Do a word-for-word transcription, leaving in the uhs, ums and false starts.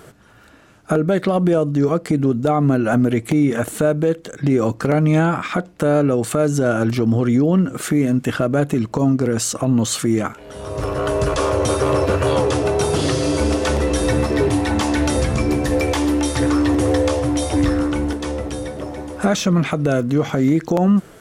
البيت الأبيض يؤكد الدعم الأمريكي الثابت لأوكرانيا حتى لو فاز الجمهوريون في انتخابات الكونغرس النصفية. هاشم الحداد يحييكم.